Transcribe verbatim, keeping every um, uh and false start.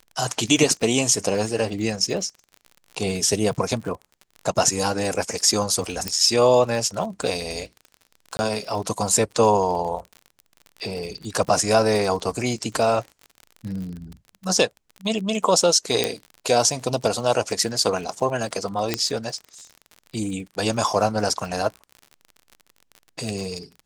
adquirir experiencia a través de las vivencias, que sería, por ejemplo, capacidad de reflexión sobre las decisiones, ¿no? Que, que autoconcepto eh, y capacidad de autocrítica, mm, no sé, mil, mil cosas que, que hacen que una persona reflexione sobre la forma en la que ha tomado decisiones y vaya mejorándolas con la edad. Eh,